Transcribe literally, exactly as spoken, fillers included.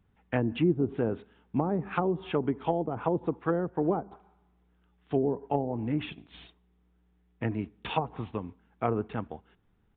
And Jesus says, my house shall be called a house of prayer for what? For all nations. And he tosses them out of the temple.